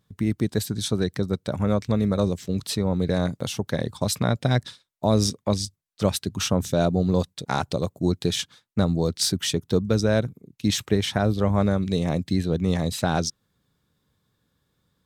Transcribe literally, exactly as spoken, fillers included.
építészet is azért kezdett el hanyatlani, mert az a funkció, amire sokáig használták, az, az drasztikusan felbomlott, átalakult, és nem volt szükség több ezer kis présházra, hanem néhány tíz vagy néhány száz.